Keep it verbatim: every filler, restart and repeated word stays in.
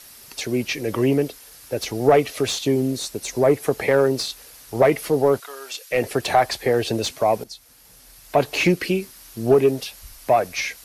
to reach an agreement that's right for students, that's right for parents, right for workers, and for taxpayers in this province. But C U P E wouldn't budge.